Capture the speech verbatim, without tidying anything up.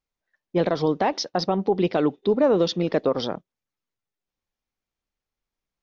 I els resultats es van publicar l'octubre de dos mil catorze.